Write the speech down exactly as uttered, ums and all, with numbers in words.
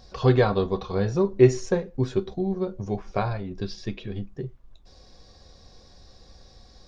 regarde votre réseau et sait où se trouvent vos failles de sécurité.